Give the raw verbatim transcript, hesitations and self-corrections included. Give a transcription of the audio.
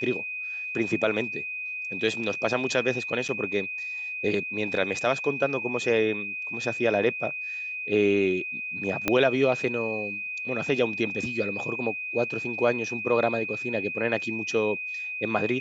trigo, principalmente. Entonces nos pasa muchas veces con eso porque eh, mientras me estabas contando cómo se, cómo se hacía la arepa, eh, mi abuela vio hace no, bueno, hace ya un tiempecillo, a lo mejor como cuatro o cinco años, un programa de cocina que ponen aquí mucho en Madrid,